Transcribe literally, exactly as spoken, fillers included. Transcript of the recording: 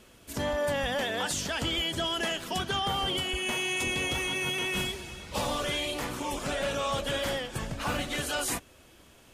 از شهیدان خدایی بار این کوه اراده هرگز از